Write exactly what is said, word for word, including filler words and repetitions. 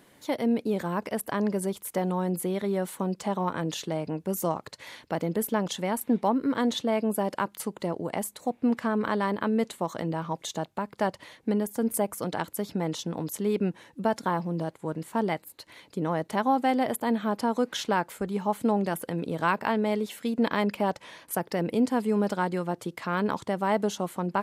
Im Irak ist angesichts der neuen Serie von Terroranschlägen besorgt. Bei den bislang schwersten Bombenanschlägen seit Abzug der U S-Truppen kamen allein am Mittwoch in der Hauptstadt Bagdad mindestens sechsundachtzig Menschen ums Leben, über dreihundert wurden verletzt. Die neue Terrorwelle ist ein harter Rückschlag für die Hoffnung, dass im Irak allmählich Frieden einkehrt, sagte im Interview mit Radio Vatikan auch der Weihbischof von Bagdad,